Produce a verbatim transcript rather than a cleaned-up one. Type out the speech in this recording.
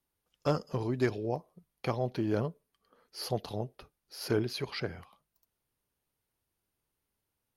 un rue des Rois, quarante et un, cent trente, Celles-sur-Cher